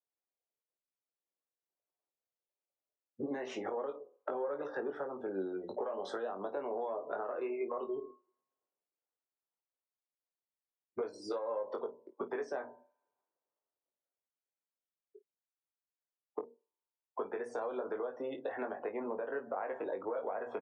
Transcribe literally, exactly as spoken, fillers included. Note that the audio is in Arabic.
ماشي. هو راجل هو راجل خبير فعلا في الكرة المصرية عامة، وهو أنا رأيي برضو. بالظبط، كنت كنت لسه كنت لسه هقول لك دلوقتي احنا محتاجين مدرب عارف الأجواء وعارف